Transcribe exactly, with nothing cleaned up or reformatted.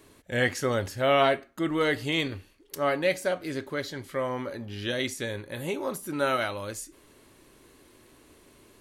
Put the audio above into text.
Excellent. All right, good work, Hin. All right, next up is a question from Jason, and he wants to know, Alois,